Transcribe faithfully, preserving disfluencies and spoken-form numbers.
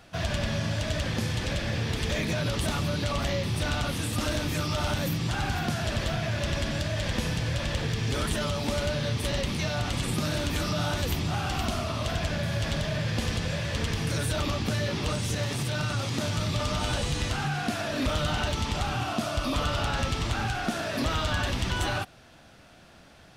Ain't got no time for no haters, just live your life. You're telling where to take ya, just live your life. Cause I'm a paper chaser, living my life. My life, my life, my life.